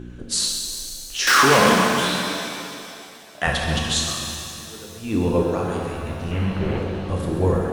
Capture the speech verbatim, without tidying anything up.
Trunks asked Mister Sun with a view of arriving at the import of the word.